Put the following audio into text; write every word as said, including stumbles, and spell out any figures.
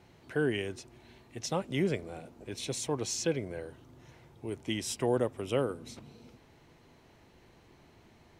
periods, it's not using that. It's just sort of sitting there with these stored up reserves.